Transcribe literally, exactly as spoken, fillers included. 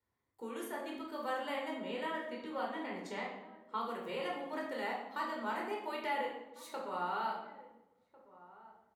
குழு சந்திப்புக்கு வரலன்னு மேலாளர் திட்டுவார்னு நினைச்சேன். அவர் வேலை மும்முரத்துல அத மறந்தே போயிட்டாரு. ஷபா.